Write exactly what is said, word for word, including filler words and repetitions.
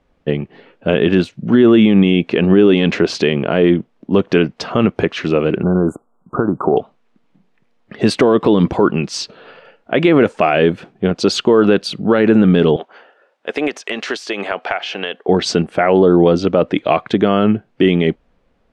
Uh, it is really unique and really interesting. I looked at a ton of pictures of it, and it is pretty cool. Historical importance. I gave it a five. You know, it's a score that's right in the middle. I think it's interesting how passionate Orson Fowler was about the Octagon being a